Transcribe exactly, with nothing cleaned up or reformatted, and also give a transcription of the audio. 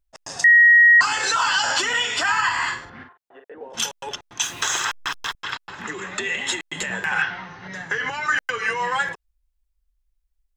I'm not a kitty cat! You a dead kitty cat. Hey, Mario, you alright?